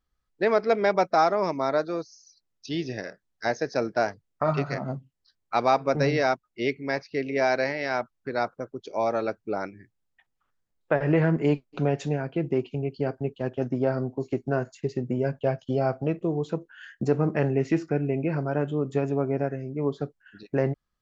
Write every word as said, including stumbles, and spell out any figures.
नहीं मतलब मैं बता रहा हूँ हमारा जो चीज है ऐसे चलता है। हाँ हाँ ठीक है। हाँ हाँ। अब आप बताइए, हम्म। आप एक मैच के लिए आ रहे हैं या आप फिर आपका कुछ और अलग प्लान है? पहले हम एक मैच में आके देखेंगे कि आपने क्या क्या दिया हमको, कितना अच्छे से दिया, क्या किया आपने, तो वो सब जब हम एनालिसिस कर लेंगे, हमारा जो जज वगैरह रहेंगे वो सब जी। प्लानिंग